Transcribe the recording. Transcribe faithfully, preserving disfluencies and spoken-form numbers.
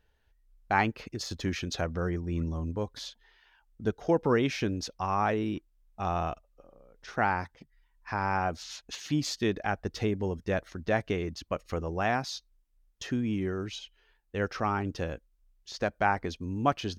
bank institutions have very lean loan books. The corporations I uh, track have feasted at the table of debt for decades, but for the last two years, they're trying to step back as much as